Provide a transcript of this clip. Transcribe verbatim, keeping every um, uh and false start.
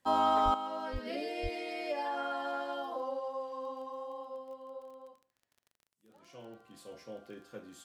Il y a des chants qui sont chantés traditionnellement.